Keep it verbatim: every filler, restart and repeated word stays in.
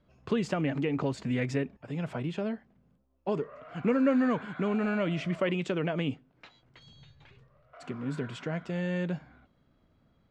Please tell me I'm getting close to the exit. Are they gonna fight each other? Oh, they're... No, no, no, no, no, no, no, no, no. You should be fighting each other, not me. It's good news. They're distracted.